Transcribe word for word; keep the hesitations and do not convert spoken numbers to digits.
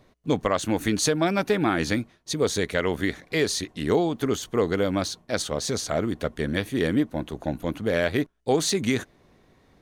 No próximo fim de semana tem mais, hein? Se você quer ouvir esse e outros programas, é só acessar o itapema f m ponto com ponto b r ou seguir